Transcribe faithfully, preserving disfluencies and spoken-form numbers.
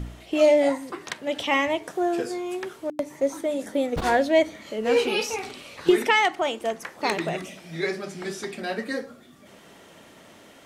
He has mechanic clothing with this thing you clean the cars with, and no shoes. He's kind of plain, so it's kind of quick. You guys went to Mystic, Connecticut?